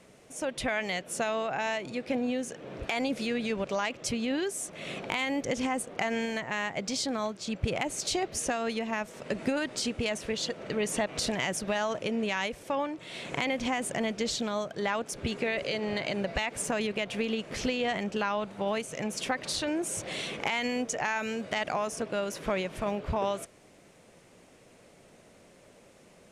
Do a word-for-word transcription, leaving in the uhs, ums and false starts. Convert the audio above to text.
So turn it, so uh, you can use any view you would like to use, and it has an uh, additional G P S chip, so you have a good G P S re reception as well in the iPhone, and it has an additional loudspeaker in, in the back, so you get really clear and loud voice instructions, and um, that also goes for your phone calls.